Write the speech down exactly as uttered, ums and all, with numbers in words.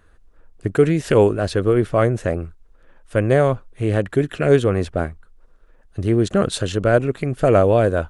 The goody thought that a very fine thing, for now he had good clothes on his back, and he was not such a bad-looking fellow either.